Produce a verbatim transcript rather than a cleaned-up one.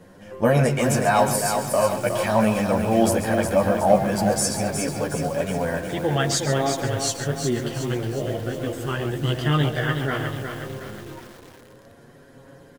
Learning the ins and outs of accounting and the rules that kind of govern all business is going to be applicable anywhere. People might start off in a strictly accounting role, but you'll find that the accounting background